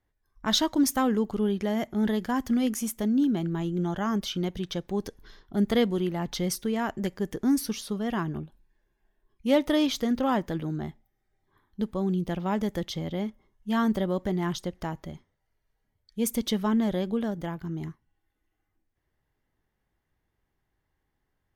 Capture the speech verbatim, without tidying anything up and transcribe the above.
Așa cum stau lucrurile, în regat nu există nimeni mai ignorant și nepriceput în treburile acestuia decât însuși suveranul. El trăiește într-o altă lume. După un interval de tăcere, ea întrebă pe neașteptate. Este ceva neregulă, draga mea?